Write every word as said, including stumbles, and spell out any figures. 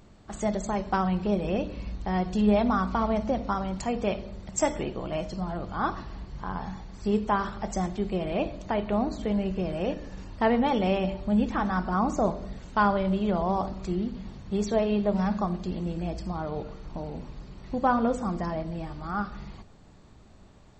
အဆက်တစိုက်ပါဝင်ခဲ့တယ်အဲဒီထဲမှာပါဝင်တဲ့ပါဝင်ထိုက်တဲ့အချက်တွေကိုလည်းကျမတို့ကအာရေးသားအကြံပြုခဲ့တယ်တိုက်တွန်းဆွေးနွေးခဲ့တယ်ဒါပေမဲ့လည်းဝန်ကြီးဌာနပေါင်းစုံပါဝင်ပြီးတော့ဒီရေးဆွဲရေးလုပ်ငန်းကော်မတီအနေနဲ့ကျမတို့ဟိုပူးပေါင်းလှုပ်ဆောင်ကြတဲ့နေရာမှာ